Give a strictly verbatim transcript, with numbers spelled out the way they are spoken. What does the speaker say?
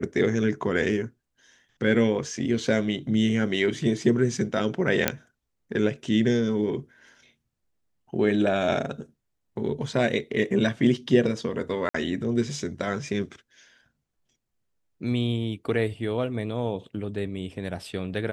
deportivos en el colegio. Pero sí, o sea, mi- mis amigos sie- siempre se sentaban por allá, en la esquina o, o en la, o, o sea, e- e- en la fila izquierda sobre todo, ahí donde se sentaban siempre. Mi colegio, al menos los de mi generación de